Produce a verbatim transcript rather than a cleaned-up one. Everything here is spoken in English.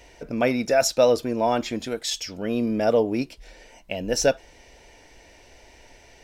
The mighty Decibel as we launch into Extreme Metal Week, and this episode